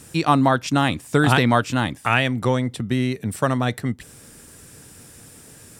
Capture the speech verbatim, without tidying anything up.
on March ninth, Thursday, I, March ninth. I am going to be in front of my computer